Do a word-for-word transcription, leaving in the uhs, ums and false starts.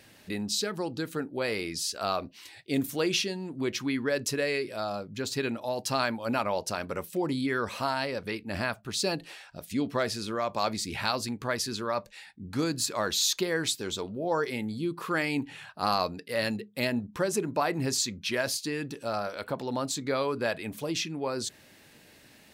in several different ways. Um, inflation, which we read today, uh, just hit an all-time, well, not all-time, but a forty-year high of eight point five percent. Uh, fuel prices are up. Obviously, housing prices are up. Goods are scarce. There's a war in Ukraine. Um, and, and President Biden has suggested uh, a couple of months ago that inflation was